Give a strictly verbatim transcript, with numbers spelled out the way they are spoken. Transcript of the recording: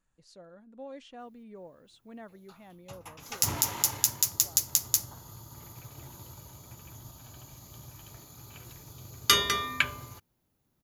Sir, the boy shall be yours whenever you hand me over.